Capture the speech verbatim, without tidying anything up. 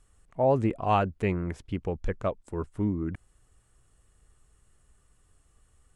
all the odd things people pick up for food.